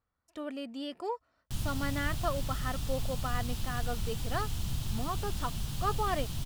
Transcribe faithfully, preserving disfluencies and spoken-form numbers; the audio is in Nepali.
स्टोरले दिएको सम्मानार्थ उपहार पोको पार्ने कागज देखेर म त छक्क परेँ।